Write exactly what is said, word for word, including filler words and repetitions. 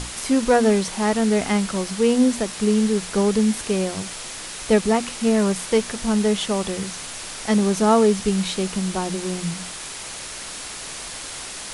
Two brothers had on their ankles wings that gleamed with golden scales. Their black hair was thick upon their shoulders, and was always being shaken by the wind.